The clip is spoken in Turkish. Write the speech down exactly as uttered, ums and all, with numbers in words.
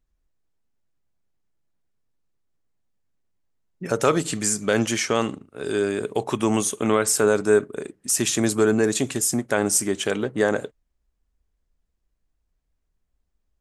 Ya tabii ki biz bence şu an e, okuduğumuz üniversitelerde e, seçtiğimiz bölümler için kesinlikle aynısı geçerli. Yani